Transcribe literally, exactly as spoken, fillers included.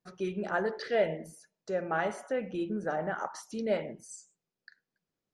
Gegen alle Trends, der Meister gegen seine Abstinenz.